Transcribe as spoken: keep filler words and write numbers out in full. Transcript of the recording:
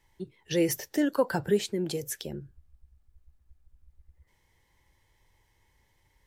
że jest tylko kapryśnym dzieckiem.